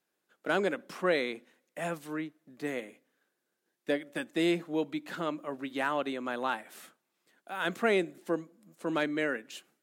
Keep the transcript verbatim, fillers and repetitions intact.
But I'm going to pray every day that, that they will become a reality in my life. I'm praying for, for my marriage.